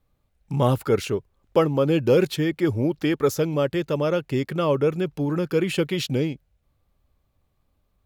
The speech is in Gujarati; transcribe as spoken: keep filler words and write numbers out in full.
માફ કરશો, પણ મને ડર છે કે હું તે પ્રસંગ માટે તમારા કેકના ઓર્ડરને પૂર્ણ કરી શકીશ નહીં.